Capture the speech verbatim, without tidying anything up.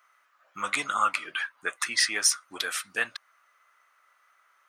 McGinn argued that Theseus would have bent